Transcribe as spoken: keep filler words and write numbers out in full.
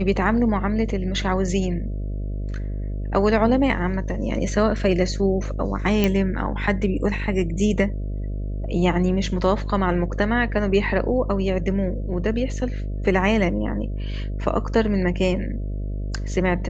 بيتعاملوا معاملة المشعوذين أو العلماء عامة، يعني سواء فيلسوف أو عالم أو حد بيقول حاجة جديدة يعني مش متوافقة مع المجتمع كانوا بيحرقوه أو يعدموه، وده بيحصل في العالم يعني في أكتر من مكان. سمعت